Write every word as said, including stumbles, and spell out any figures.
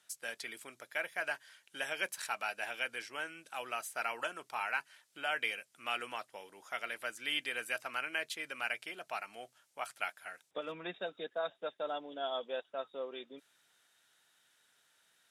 د ټلیفون په کرښه ده. له هغه څخه به د هغه د ژوند او لاسته راوړنو په اړه لا ډېر معلومات واورو. ښاغلی فضلي، ډېره زیاته مننه چې د مرکې لپاره مو وخت راکړ. په لومړي سر کې تاسو ته سلامونه او بیا ستاسو اورېدونکو